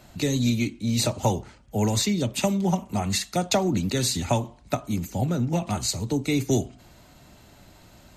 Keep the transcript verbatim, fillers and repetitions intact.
嘅二月二十號，俄羅斯入侵烏克蘭加週年嘅時候，突然訪問烏克蘭首都基輔。